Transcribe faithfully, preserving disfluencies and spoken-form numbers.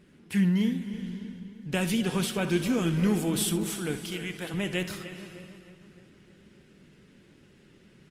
Puni, David reçoit de Dieu un nouveau souffle qui lui permet d'être